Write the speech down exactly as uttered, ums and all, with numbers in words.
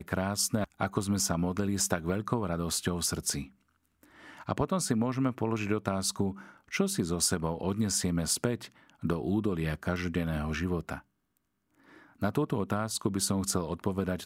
krásne, ako sme sa modlili s tak veľkou radosťou v srdci. A potom si môžeme položiť otázku, čo si so sebou odnesieme späť do údolia každodenného života. Na túto otázku by som chcel odpovedať